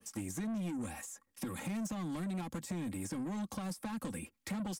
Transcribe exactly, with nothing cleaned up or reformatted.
stays in the U S Through hands-on learning opportunities and world-class faculty, Temple's